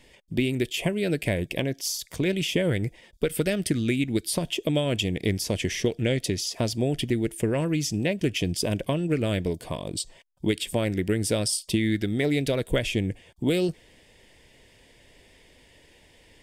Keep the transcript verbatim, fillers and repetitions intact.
being the cherry on the cake, and it's clearly showing, but for them to lead with such a margin in such a short notice has more to do with Ferrari's negligence and unreliable cars. Which finally brings us to the million dollar question: will